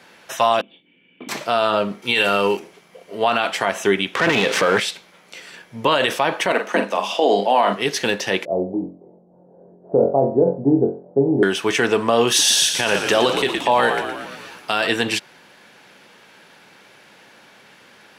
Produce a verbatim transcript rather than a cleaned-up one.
thought, um, you know, why not try three D printing it first? But if I try to print the whole arm, it's going to take a week. So if I just do the fingers, which are the most kind of delicate part, uh, and then just